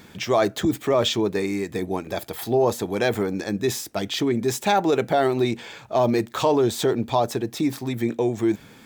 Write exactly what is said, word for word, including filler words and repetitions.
dry toothbrush, or they, they want have to floss or whatever. And, and this, by chewing this tablet, apparently um, it colors certain parts of the teeth, leaving over